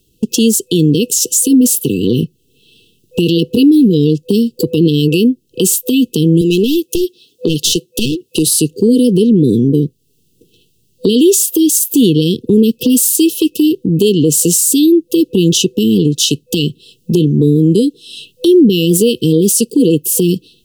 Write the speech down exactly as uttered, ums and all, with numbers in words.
Activities Index semestrale. Per la prima volta Copenaghen è stata nominata la città più sicura del mondo. La lista stila una classifica delle sessanta principali città del mondo in base alla sicurezza